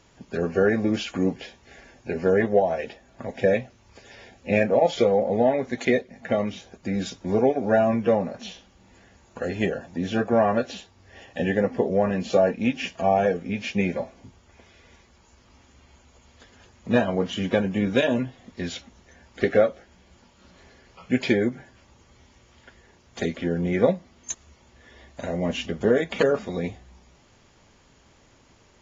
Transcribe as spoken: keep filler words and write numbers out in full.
They're very loose grouped. They're very wide, okay? And also, along with the kit comes these little round donuts right here. These are grommets, and you're going to put one inside each eye of each needle. Now, what you're going to do then is pick up your tube, take your needle, and I want you to very carefully